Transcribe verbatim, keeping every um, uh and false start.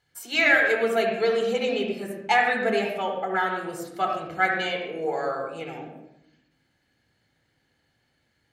This year, it was like really hitting me because everybody I felt around me was fucking pregnant or, you know,